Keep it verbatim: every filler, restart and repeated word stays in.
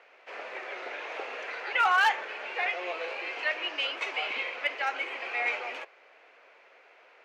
You know what? Don't, don't be mean to me. I haven't done this in a very long time.